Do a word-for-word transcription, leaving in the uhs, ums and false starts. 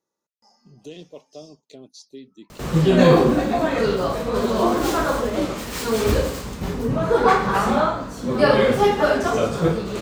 D'importantes quantités d'équipements.